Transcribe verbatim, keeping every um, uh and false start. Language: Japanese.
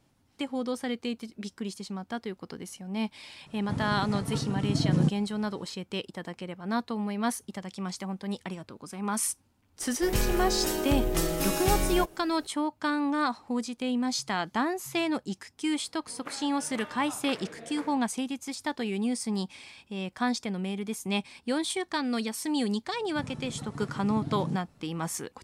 って報道されていてびっくりしてしまったということですよね。えー、またあのぜひマレーシアの現状など教えていただければなと思います。いただきまして本当にありがとうございます。続きましてろくがつよっかの朝刊が報じていました男性の育休取得促進をする改正育休法が成立したというニュースに、えー、関してのメールですね。よんしゅうかんの休みをにかいに分けて取得可能となっています。